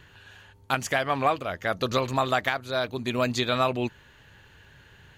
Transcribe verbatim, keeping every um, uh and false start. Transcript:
ens quedem amb l'altre, que tots els maldecaps eh, continuen girant al voltant